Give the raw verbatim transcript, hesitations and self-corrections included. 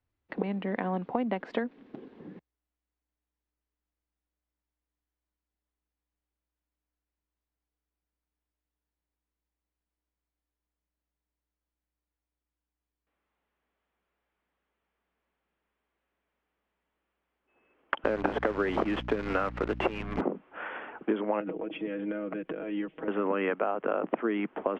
Commander Alan Poindexter. And Discovery Houston uh, for the team. We just wanted to let you guys know that uh, you're presently about uh, three plus